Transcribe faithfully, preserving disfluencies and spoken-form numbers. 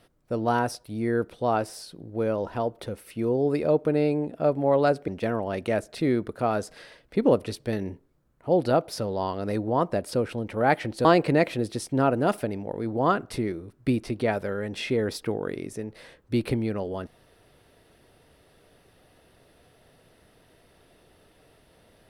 the last year plus will help to fuel the opening of more lesbian in general, I guess, too, because people have just been holed up so long and they want that social interaction. So online connection is just not enough anymore. We want to be together and share stories and be communal one.